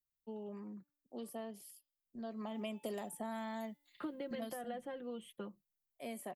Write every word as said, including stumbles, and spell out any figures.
mm, usas normalmente la sal, no sé, Condimentarlas al gusto.